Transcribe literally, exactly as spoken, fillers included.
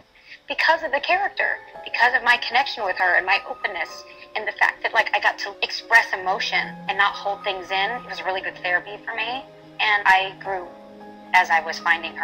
because of the character, because of my connection with her and my openness, and the fact that like I got to express emotion and not hold things in. It was really good therapy for me, and I grew as I was finding her.